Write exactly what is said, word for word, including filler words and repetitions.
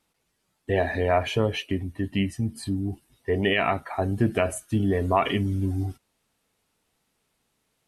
Der Herrscher stimmte diesem zu, denn er erkannte das Dilemma im Nu.